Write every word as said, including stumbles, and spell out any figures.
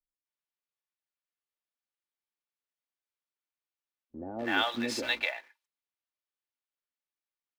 Now, now listen, listen again. again.